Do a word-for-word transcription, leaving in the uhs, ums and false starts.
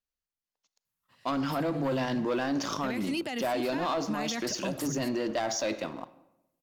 آنها را بلند بلند خواندیم. جریان آزمایش به صورت زنده در سایت ما.